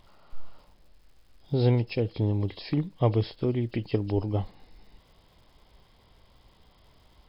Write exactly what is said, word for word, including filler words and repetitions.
замечательный мультфильм об истории петербурга